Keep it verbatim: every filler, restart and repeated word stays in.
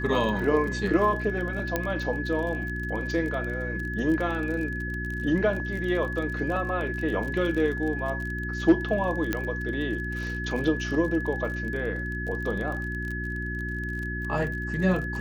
그럼 그런 그치. 그렇게 되면은 정말 점점 언젠가는 인간은 인간끼리의 어떤 그나마 이렇게 연결되고 막 소통하고 이런 것들이 점점 줄어들 것 같은데 어떠냐? 아 그냥